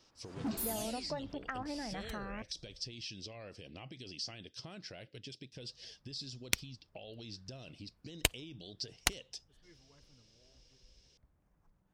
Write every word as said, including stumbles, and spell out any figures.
for what the reasonable and fair expectations are of him. Not because he signed a contract, but just because this is what he's always done. He's been able to hit.